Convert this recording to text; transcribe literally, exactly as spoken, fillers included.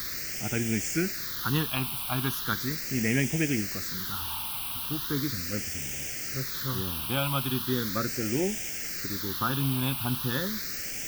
아, 다vid 루이스, 다니엘 알베스까지 이 네 명이 포백을 이길 것 같습니다. 포백이 정말 무섭네요. 그렇죠. 예, 레알 마드리드의 마르셀로, 그리고 바이에른 뮌헨의 단테,